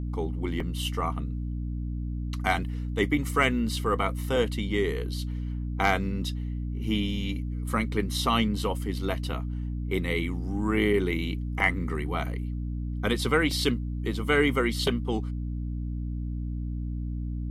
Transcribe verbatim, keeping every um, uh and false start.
called William Strahan. And they've been friends for about thirty years. And he, Franklin, signs off his letter in a really angry way. And it's a very sim- it's a very, very simple